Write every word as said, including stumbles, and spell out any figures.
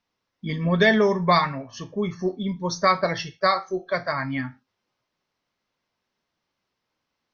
Il modello urbano su cui fu impostata la città fu Catania.